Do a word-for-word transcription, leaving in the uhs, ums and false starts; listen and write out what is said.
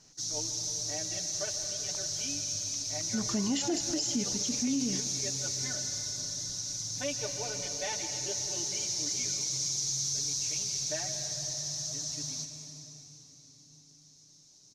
Ну, конечно, спаси, потеплее.